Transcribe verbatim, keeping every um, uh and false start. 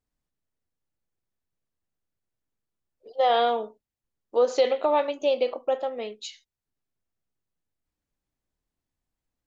Não, você nunca vai me entender completamente.